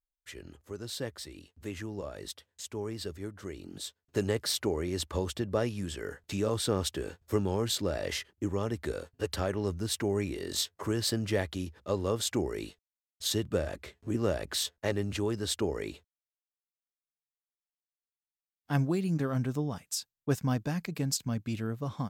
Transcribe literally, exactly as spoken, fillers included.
For the sexy, visualized stories of your dreams. The next story is posted by user Teosasta from r slash erotica. The title of the story is Chris and Jackie, a love story. Sit back, relax, and enjoy the story. I'm waiting there under the lights, with my back against my beater of a hun.